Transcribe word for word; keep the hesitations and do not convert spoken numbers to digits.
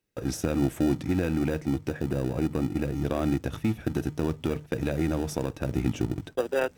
إرسال وفود إلى الولايات المتحدة وأيضا إلى إيران لتخفيف حدة التوتر، فإلى أين وصلت هذه الجهود؟ بغداد